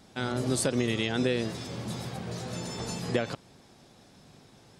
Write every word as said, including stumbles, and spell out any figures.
Nos terminarían de, de acá.